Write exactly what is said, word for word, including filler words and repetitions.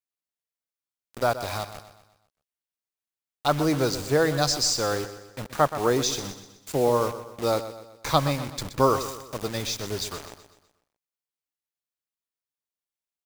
for that to happen. I believe it's very necessary in preparation for the coming to birth of the nation of Israel.